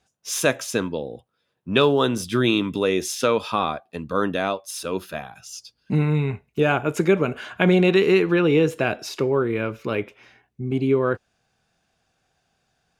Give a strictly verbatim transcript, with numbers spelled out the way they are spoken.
sex symbol. No one's dream blazed so hot and burned out so fast. Mm, yeah, that's a good one. I mean, it it really is that story of like meteoric